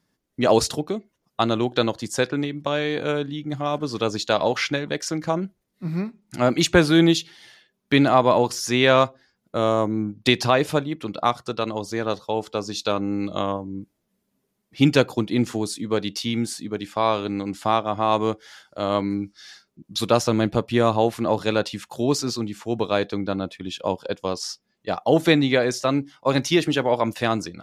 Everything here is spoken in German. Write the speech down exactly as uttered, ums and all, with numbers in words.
mir ausdrucke, analog dann noch die Zettel nebenbei äh, liegen habe, sodass ich da auch schnell wechseln kann. Mhm. Ähm, ich persönlich bin aber auch sehr ähm, detailverliebt und achte dann auch sehr darauf, dass ich dann ähm, Hintergrundinfos über die Teams, über die Fahrerinnen und Fahrer habe, ähm, sodass dann mein Papierhaufen auch relativ groß ist und die Vorbereitung dann natürlich auch etwas ja, aufwendiger ist. Dann orientiere ich mich aber auch am Fernsehen.